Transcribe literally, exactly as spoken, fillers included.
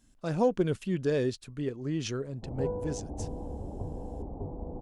I hope in a few days to be at leisure and to make visits.